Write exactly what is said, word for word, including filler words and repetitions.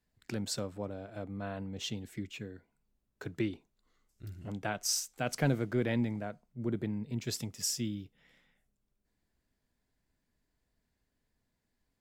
glimpse of what a, a man-machine future could be. Mm-hmm. And that's that's kind of a good ending that would have been interesting to see